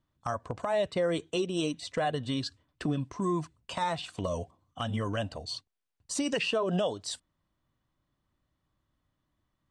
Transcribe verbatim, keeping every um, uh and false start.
our proprietary eighty-eight strategies to improve cash flow on your rentals. See the show notes